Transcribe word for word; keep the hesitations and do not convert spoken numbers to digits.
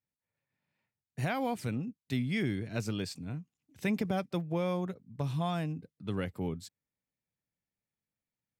How often do you, as a listener, think about the world behind the records?